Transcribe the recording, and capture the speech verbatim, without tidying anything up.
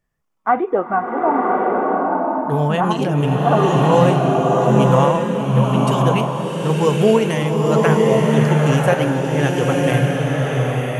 Ai biết được mà, đúng không? Đúng rồi, em nghĩ là mình thử thôi, bởi vì nó nếu mà mình chơi được ấy, nó vừa vui này, vừa tạo một cái không khí gia đình hay là, kiểu, bạn bè.